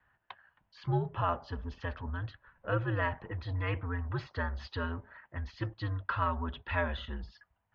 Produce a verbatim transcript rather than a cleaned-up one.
Small parts of the settlement overlap into neighbouring Wistandstow and Sibdin Carwood parishes.